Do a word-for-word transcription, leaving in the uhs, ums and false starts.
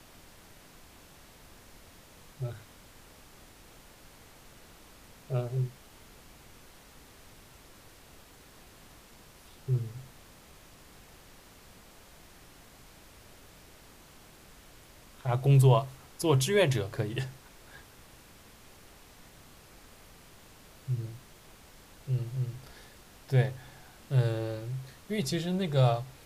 嗯嗯嗯还工作做志愿者可以。嗯嗯嗯，对，嗯，因为其实那个。